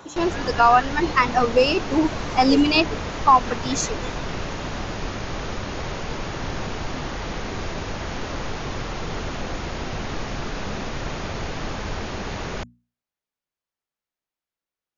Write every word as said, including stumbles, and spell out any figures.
with the government and a way to eliminate competition.